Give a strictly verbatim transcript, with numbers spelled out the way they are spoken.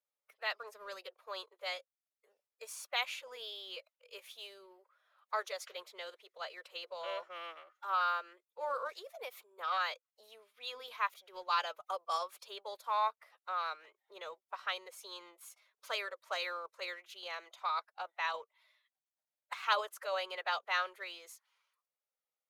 that brings up a really good point that, especially if you are just getting to know the people at your table, mm-hmm. um, or, or even if not, you really have to do a lot of above-table talk, um, you know, behind-the-scenes, player-to-player or player-to-G M talk about how it's going and about boundaries.